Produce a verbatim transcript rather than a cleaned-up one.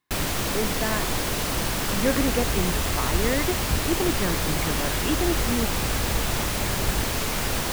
is that you're going to get inspired, even if you're an introvert, even if you